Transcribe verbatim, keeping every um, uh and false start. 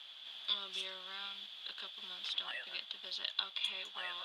I'll be around a couple months. Don't forget to visit. Okay, well,